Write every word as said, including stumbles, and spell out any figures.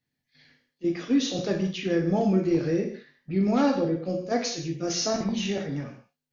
Les crues sont habituellement modérées, du moins dans le contexte du bassin ligérien.